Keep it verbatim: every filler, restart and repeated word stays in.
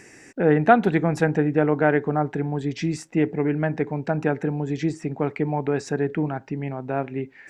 Eh, intanto ti consente di dialogare con altri musicisti e probabilmente con tanti altri musicisti in qualche modo essere tu un attimino a dargli